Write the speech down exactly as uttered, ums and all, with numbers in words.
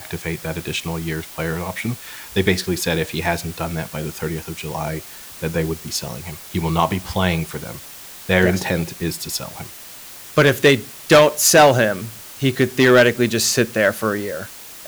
activate that additional year's player option. They basically said if he hasn't done that by the thirtieth of July, that they would be selling him. He will not be playing for them. Their yes. intent is to sell him. But if they don't sell him, he could theoretically just sit there for a year